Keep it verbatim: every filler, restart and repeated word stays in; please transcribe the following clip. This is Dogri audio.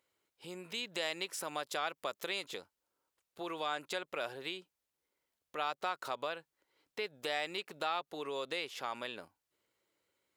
हिंदी दैनिक समाचार पत्रें च पूर्वांचल प्रहरी, प्रातः खबर ते दैनिक दा पूर्वोदय शामल न।